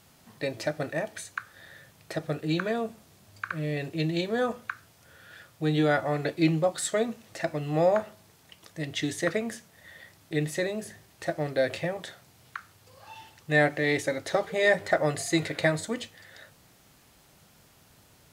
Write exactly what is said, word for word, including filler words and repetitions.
then tap on apps, tap on email, and in email, when you are on the inbox screen, tap on more, then choose settings. In settings, tap on the account. Now there's at the top here, tap on sync account switch.